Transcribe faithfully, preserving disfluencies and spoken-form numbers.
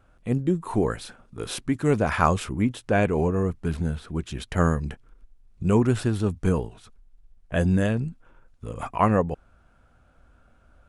In due course, the Speaker of the House reached that order of business which is termed notices of bills, and then the Honorable